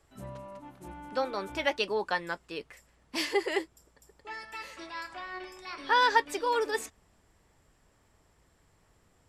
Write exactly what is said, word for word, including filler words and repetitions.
どんどん手だけ豪華になっていくはあはちゴールドし